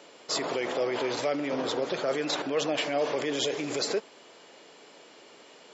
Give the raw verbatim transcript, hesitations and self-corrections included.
projektowej to jest dwa miliony złotych, a więc można śmiało powiedzieć, że inwestycja